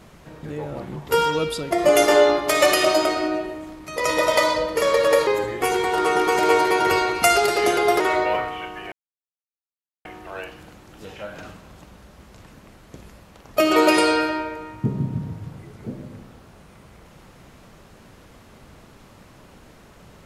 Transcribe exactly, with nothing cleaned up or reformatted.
The, um, the lip sync.